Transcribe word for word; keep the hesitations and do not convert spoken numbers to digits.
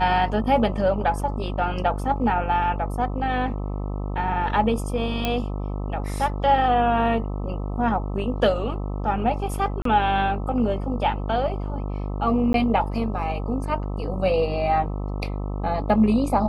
À, tôi thấy bình thường ông đọc sách gì toàn đọc sách nào là đọc sách à, a bê xê, đọc sách à, khoa học viễn tưởng, toàn mấy cái sách mà con người không chạm tới thôi. Ông nên đọc thêm vài cuốn sách kiểu về à, tâm lý xã